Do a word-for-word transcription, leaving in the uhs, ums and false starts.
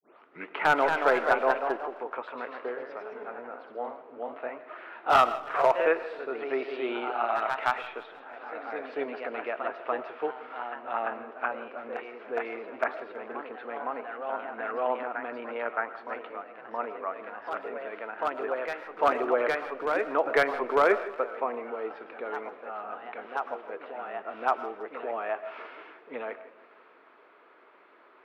You cannot trade that off for, for customer experience. I think, I think that's one one thing. Um, profits, as V C uh, cash, just, I assume it's going to get less plentiful, um, and, and the, the investors are going to be looking to make money. Um, and there aren't that many neobanks making money right now. So I think they're going to have to find a way of growth, not going for growth, but finding ways of going uh, going for profit, and, and that will require, you know.